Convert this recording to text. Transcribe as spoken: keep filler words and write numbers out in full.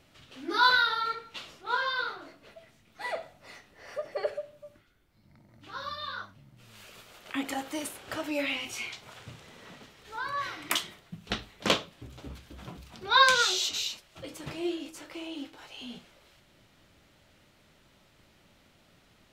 Mom! Mom! Mom! I got this. Cover your head. Mom! Mom! Shh. It's okay. It's okay, buddy.